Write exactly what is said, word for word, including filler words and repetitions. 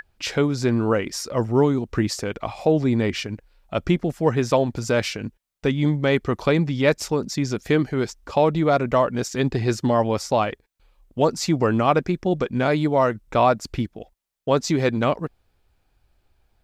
chosen race, a royal priesthood, a holy nation, a people for his own possession, that you may proclaim the excellencies of him who has called you out of darkness into his marvelous light. Once you were not a people, but now you are God's people. Once you had not